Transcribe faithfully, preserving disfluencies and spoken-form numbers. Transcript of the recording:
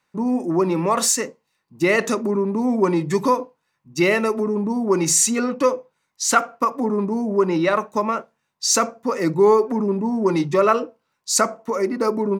ndu woni morse, jeetaɓuru ndu woni juko, jeenaɓuru ndu woni silto, sappaɓuru ndu woni yarkoma, sappo e goo ɓuru ndu woni jolal, sappo e ɗiɗaɓuru